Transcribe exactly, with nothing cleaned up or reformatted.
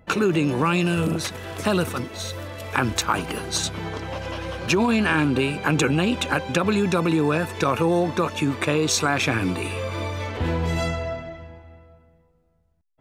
including rhinos, elephants, and tigers. Join Andy and donate at w w f dot org dot u k slash Andy.